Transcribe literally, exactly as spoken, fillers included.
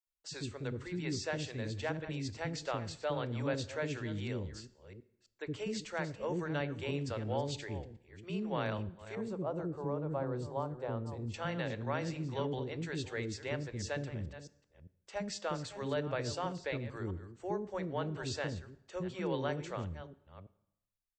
from the previous session as Japanese tech stocks fell on U S Treasury yields. The case tracked overnight gains on Wall Street. Meanwhile, fears of other coronavirus lockdowns in China and rising global interest rates dampened sentiment. Tech stocks were led by SoftBank Group, four point one percent, Tokyo Electron,